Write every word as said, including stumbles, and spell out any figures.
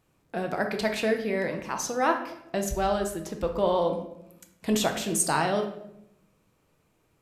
of architecture here in Castle Rock, as well as the typical construction style